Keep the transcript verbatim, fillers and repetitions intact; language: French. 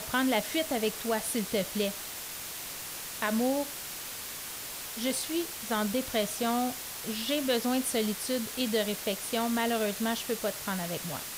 prendre la fuite avec toi, s'il te plaît. Amour, je suis en dépression, j'ai besoin de solitude et de réflexion. Malheureusement, je ne peux pas te prendre avec moi.